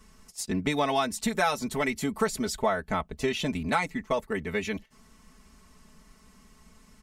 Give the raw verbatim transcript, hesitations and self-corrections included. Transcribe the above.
In B one oh one's two thousand twenty-two Christmas Choir Competition, the ninth through twelfth grade division,